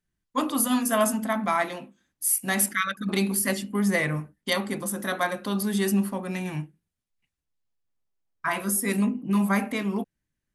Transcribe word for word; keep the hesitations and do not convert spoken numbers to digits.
Quantos anos elas não trabalham na escala que eu brinco sete por zero? Que é o quê? Você trabalha todos os dias, não folga nenhum. Aí você não, não vai ter lucro.